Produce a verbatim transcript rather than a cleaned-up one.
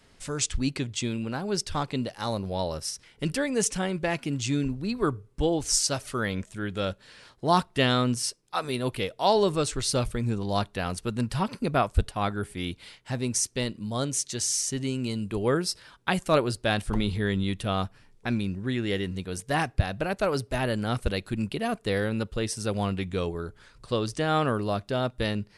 First week of June when I was talking to Alan Wallace. And during this time back in June, we were both suffering through the lockdowns. I mean, okay, all of us were suffering through the lockdowns, but then talking about photography, having spent months just sitting indoors, I thought it was bad for me here in Utah. I mean, really, I didn't think it was that bad, but I thought it was bad enough that I couldn't get out there, and the places I wanted to go were closed down or locked up, and